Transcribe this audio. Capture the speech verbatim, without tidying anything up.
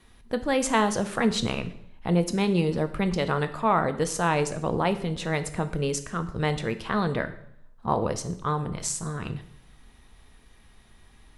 The place has a French name, and its menus are printed on a card the size of a life insurance company's complimentary calendar, always an ominous sign.